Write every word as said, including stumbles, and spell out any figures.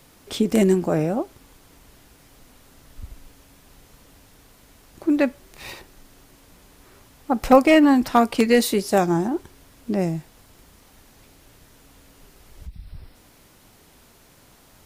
기대는 거예요? 근데 아, 벽에는 다 기댈 수 있잖아요. 네.